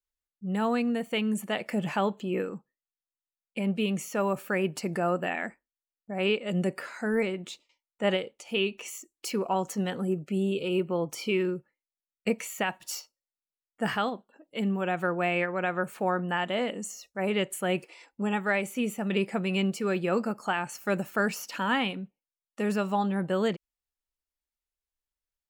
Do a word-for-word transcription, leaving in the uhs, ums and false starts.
knowing the things that could help you and being so afraid to go there, right? And the courage that it takes to ultimately be able to accept the help in whatever way or whatever form that is, right? It's like whenever I see somebody coming into a yoga class for the first time, there's a vulnerability.